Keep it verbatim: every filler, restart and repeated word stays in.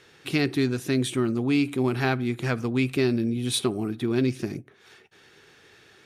can't do the things during the week and what have you. You have the weekend and you just don't want to do anything.